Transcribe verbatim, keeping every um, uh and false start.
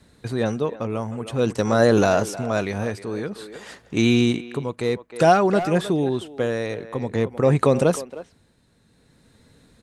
Estudiando, hablamos mucho del tema de las modalidades de estudios y como que cada uno tiene sus pe- como que pros y contras.